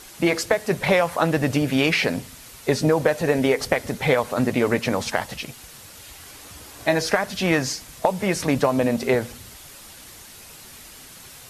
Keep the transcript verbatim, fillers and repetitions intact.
the expected payoff under the deviation is no better than the expected payoff under the original strategy. And a strategy is obviously dominant if